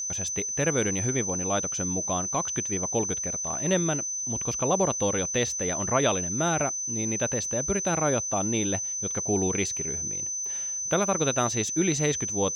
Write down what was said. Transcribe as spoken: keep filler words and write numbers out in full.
Terveyden ja hyvinvoinnin laitoksen mukaan kaksikymmentä kolmekymmentä kertaa enemmän, mutta koska laboratoriotestejä on rajallinen määrä, niin niitä testejä pyritään rajoittamaan niille, jotka kuuluu riskiryhmiin. Tällä tarkoitetaan siis yli seitsemänkymmentävuotiaita